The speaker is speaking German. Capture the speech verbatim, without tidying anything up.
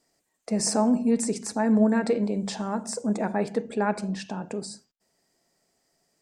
Der Song hielt sich zwei Monate in den Charts und erreichte Platin-Status.